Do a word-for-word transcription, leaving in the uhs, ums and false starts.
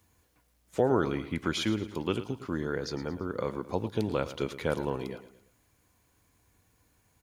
Formerly, he pursued a political career as a member of Republican Left of Catalonia.